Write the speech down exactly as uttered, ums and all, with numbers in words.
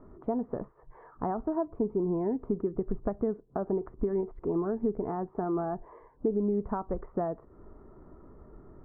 Genesis. I also have Tintin here to give the perspective of an experienced gamer who can add some uh, maybe new topics that